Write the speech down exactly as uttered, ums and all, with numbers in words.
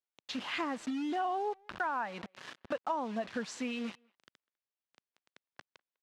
She has no pride, but I'll let her see.